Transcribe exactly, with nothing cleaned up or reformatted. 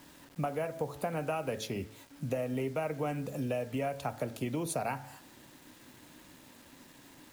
مګر پوښتنه دا ده چې د لیبر ګوند له بیا ټاکل کېدو سره